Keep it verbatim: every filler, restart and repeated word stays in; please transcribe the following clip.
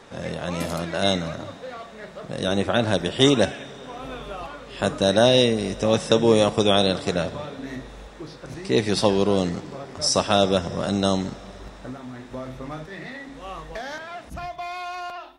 يعني الآن يعني يفعلها بحيلة حتى لا يتوثبوا ويأخذوا على الخلافة. كيف يصورون الصحابة وأنهم